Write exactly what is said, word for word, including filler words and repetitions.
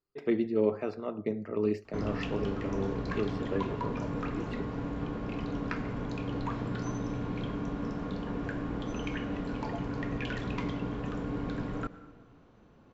The video has not been released commercially, though is available on YouTube.